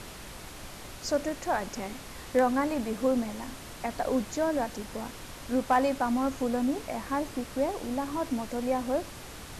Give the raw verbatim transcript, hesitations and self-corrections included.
চতুৰ্থ অধ্যায় ৰঙালী বিহুৰ মেলা এটা উজ্জ্বল ৰাতিপুৱা ৰূপালী পামৰ ফুলনি এহাল শিশুৱে উলাহত মতলীয়া হৈ